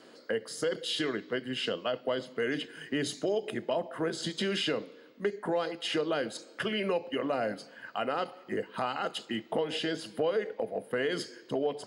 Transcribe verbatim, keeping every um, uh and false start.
except she repent, you shall likewise perish. He spoke about restitution. Make right your lives, clean up your lives, and have a heart, a conscience void of offense towards